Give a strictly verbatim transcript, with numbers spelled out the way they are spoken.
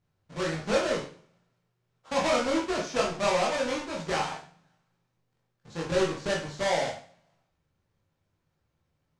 Bring him to me. I want to meet this young fellow. I want to meet this guy. So David said to Saul,